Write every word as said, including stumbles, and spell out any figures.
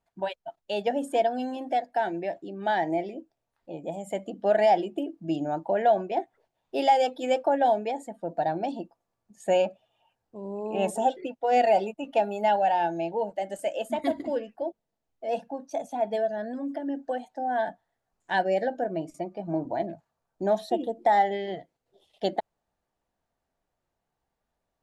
Bueno, ellos hicieron un intercambio y Manely, ella es ese tipo reality, vino a Colombia y la de aquí de Colombia se fue para México. Entonces, ese es el tipo de reality que a mí Naguará me gusta. Entonces, ese Acapulco, escucha, o sea, de verdad nunca me he puesto a, a verlo, pero me dicen que es muy bueno. No sé qué Sí. tal, qué tal